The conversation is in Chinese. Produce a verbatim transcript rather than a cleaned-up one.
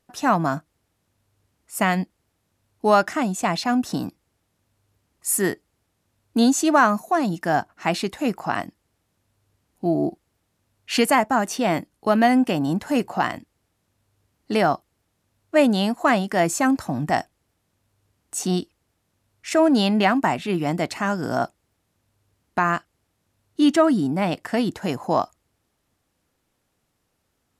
票吗？三，我看一下商品。四，您希望换一个还是退款？五，实在抱歉，我们给您退款。六，为您换一个相同的。七，收您两百日元的差额。八，一周以内可以退货。